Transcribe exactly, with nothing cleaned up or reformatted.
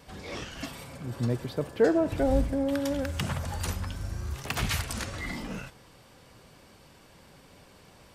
You can make yourself a turbocharger.